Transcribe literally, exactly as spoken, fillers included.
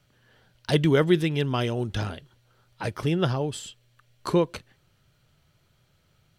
I do everything in my own time. I clean the house, cook,